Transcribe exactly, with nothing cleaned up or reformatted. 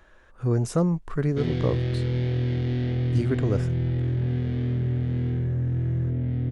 who in some pretty little boat, eager to listen.